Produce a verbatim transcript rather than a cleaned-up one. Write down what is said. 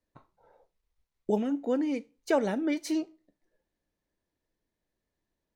我们国内叫蓝莓精。